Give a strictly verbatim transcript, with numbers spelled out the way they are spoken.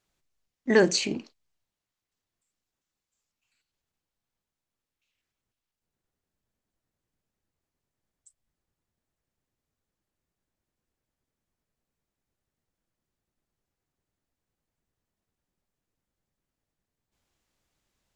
乐趣。